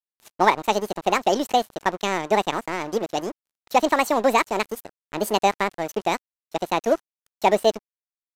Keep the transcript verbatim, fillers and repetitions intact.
Bon voilà, donc ça j'ai dit c'est ton fait d'art, tu as illustré ces trois bouquins de référence, hein, Bible tu as dit. Tu as fait une formation aux Beaux-Arts, tu es un artiste, un dessinateur, peintre, sculpteur, tu as fait ça à Tours, tu as bossé tout